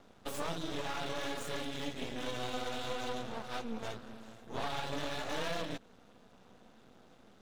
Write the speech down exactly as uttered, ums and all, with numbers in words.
صل على سيدنا محمد وعلى آله